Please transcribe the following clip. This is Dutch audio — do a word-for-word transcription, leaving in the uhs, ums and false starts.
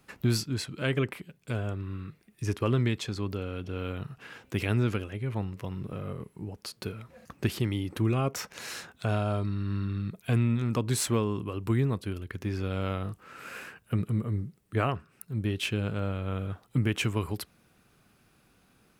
Dus, dus eigenlijk um, is het wel een beetje zo de, de, de grenzen verleggen van, van uh, wat de, de chemie toelaat. Um, en dat is wel, wel boeiend natuurlijk. Het is uh, een, een, een, ja, een, beetje, uh, een beetje voor God